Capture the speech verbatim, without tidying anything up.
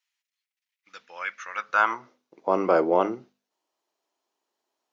The boy prodded them, one by one.